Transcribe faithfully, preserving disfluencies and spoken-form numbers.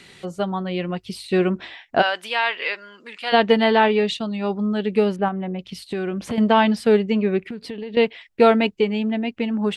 zaman ayırmak istiyorum. Ee, Diğer em, ülkelerde neler yaşanıyor, bunları gözlemlemek istiyorum. Senin de aynı söylediğin gibi kültürleri görmek, deneyimlemek benim